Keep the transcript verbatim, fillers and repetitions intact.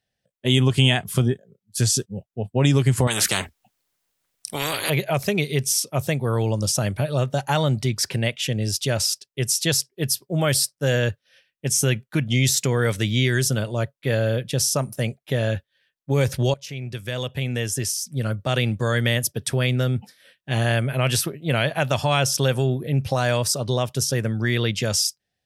are you looking at for the? Just what are you looking for in this game? Well, I, I think it's. I think we're all on the same page. Like the Alan Diggs connection is just. It's just. It's almost the. It's the good news story of the year, isn't it? Like uh, just something uh, worth watching, developing. There's this, you know, budding bromance between them, um, and I just, you know, at the highest level in playoffs, I'd love to see them really just